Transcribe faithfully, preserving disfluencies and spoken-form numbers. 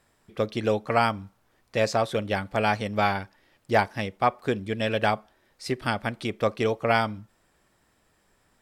ต่อกิโลกรัมแต่ชาวสวนยางพาราเห็นว่าอยากให้ปรับขึ้นอยู่ในระดับ สิบห้าพัน กีบต่อกิโลกรัม